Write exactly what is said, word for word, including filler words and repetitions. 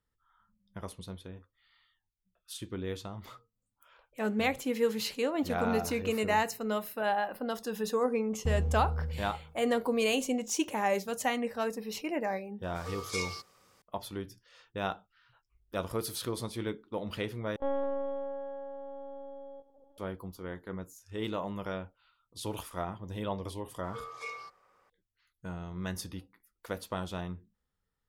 Erasmus M C. Super leerzaam. Ja, want merkte je veel verschil? Want je ja, komt natuurlijk inderdaad vanaf, uh, vanaf de verzorgingstak. Ja. En dan kom je ineens in het ziekenhuis. Wat zijn de grote verschillen daarin? Ja, heel veel. Absoluut. Ja, ja de grootste verschil is natuurlijk de omgeving waar je, waar je komt te werken. Met hele andere zorgvraag. Met een hele andere zorgvraag. Uh, mensen die kwetsbaar zijn.